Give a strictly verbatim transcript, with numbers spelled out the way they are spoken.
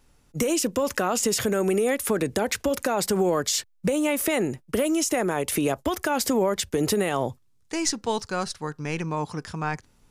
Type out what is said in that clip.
Deze podcast is genomineerd voor de Dutch Podcast Awards. Ben jij fan? Breng je stem uit via podcast awards punt n l. Deze podcast wordt mede mogelijk gemaakt